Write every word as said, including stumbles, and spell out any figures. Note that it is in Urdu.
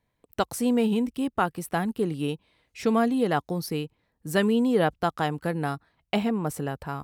تقسیم ہند کے پاکستان کے لیے شمالی علاقوں سے زمینی رابطہ قائم کرنا اہم مسئلہ تھا ۔